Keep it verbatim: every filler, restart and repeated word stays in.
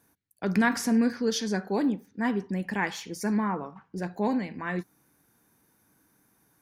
Однак самих лише законів, навіть найкращих, замало. Закони мають